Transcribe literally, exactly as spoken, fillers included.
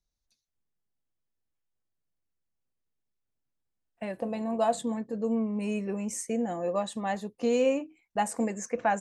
É, eu também não gosto muito do milho em si, não. Eu gosto mais do que das comidas que fazem